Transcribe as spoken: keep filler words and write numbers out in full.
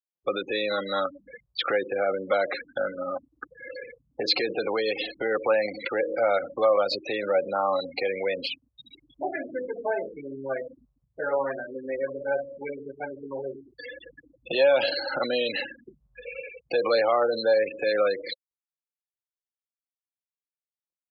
for the team, and uh, it's great to have him back. And uh, it's good that we we're playing uh, well as a team right now and getting wins. What is it to play a team like Carolina? I mean, they have the best winning percentage in the league. Yeah, I mean, they play hard and they they like